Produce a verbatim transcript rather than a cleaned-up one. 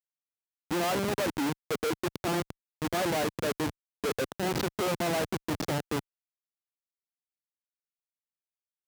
You know, I don't know about you, but there's been times in my life that the, the, the closest in my life has been something